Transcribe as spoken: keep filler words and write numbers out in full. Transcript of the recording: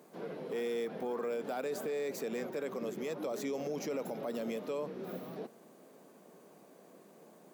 eh, por dar este excelente reconocimiento. Ha sido mucho el acompañamiento